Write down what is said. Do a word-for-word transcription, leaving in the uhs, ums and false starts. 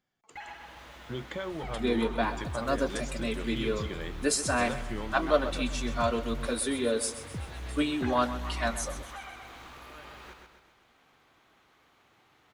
We're back with another Tekken eight video. This time, I'm gonna teach you how to do Kazuya's three one cancel.